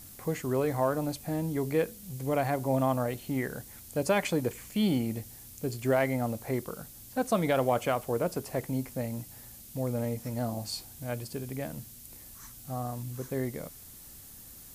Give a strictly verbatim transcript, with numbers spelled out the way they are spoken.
push really hard on this pen, you'll get what I have going on right here. That's actually the feed that's dragging on the paper. So that's something you got to watch out for. That's a technique thing more than anything else. I just did it again. Um, but there you go.